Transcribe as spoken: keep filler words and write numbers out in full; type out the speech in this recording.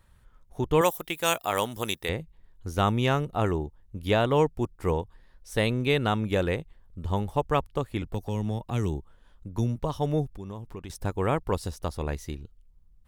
সোতৰ শতিকাৰ আৰম্ভণিতে জাময়াং আৰু গ্যালৰ পুত্ৰ চেংগে নামগ্যালে ধ্বংসপ্ৰাপ্ত শিল্পকৰ্ম আৰু গোম্পাসমূহ পুনঃপ্ৰতিষ্ঠা কৰাৰ প্ৰচেষ্টা চলাইছিল।